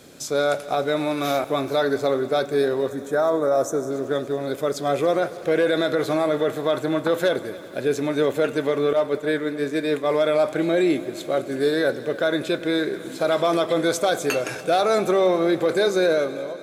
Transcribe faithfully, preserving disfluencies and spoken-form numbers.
Să avem un contract de salubritate oficial, astăzi lucrăm pe unul de forță majoră. Părerea mea personală, vor fi foarte multe oferte. Aceste multe oferte vor dura pe trei luni de zile evaluarea la primărie, că sunt foarte de după care începe sarabanda contestațiilor. Dar într-o ipoteză